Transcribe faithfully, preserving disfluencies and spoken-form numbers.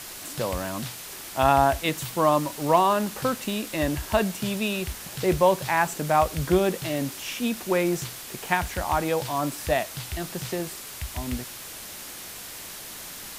still around. Uh, it's from Ron Purty and H U D T V. They both asked about good and cheap ways to capture audio on set. Emphasis on the